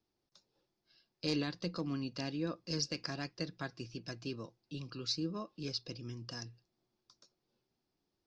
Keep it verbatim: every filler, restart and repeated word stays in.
El arte comunitario es de carácter participativo, inclusivo y experimental.